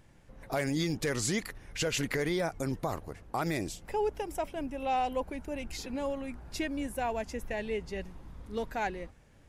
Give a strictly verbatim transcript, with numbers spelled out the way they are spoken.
Interzic șașlicăria în parcuri. Amenzi. Căutăm să aflăm de la locuitorii Chișinăului ce miză au aceste alegeri locale.